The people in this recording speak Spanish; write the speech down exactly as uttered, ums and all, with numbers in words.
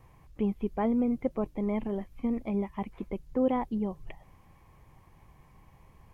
principalmente por tener relación en la arquitectura y obras.